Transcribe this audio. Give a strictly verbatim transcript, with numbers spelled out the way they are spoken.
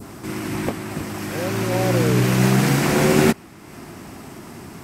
And water.